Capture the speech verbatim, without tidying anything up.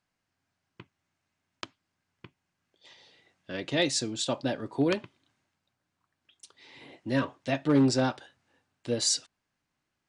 Okay, so we'll stop that recording. Now that brings up this